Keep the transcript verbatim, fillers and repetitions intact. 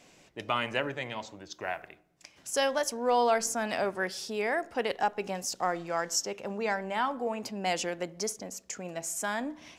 It binds everything else with its gravity. So let's roll our sun over here, put it up against our yardstick, and we are now going to measure the distance between the sun